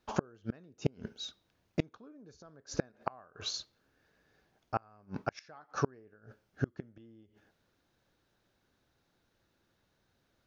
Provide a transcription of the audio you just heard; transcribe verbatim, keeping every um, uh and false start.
offers many teams, including to some extent ours, um, a shot creator who can be